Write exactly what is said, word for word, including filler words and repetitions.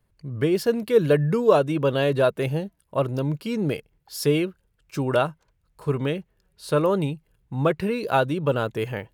बेसन के लड्डू आदि बनाए जाते हैं और नमकीन में सेव, चूड़ा, खुरमे, सलोनी, मठरी आदि बनाते हैं।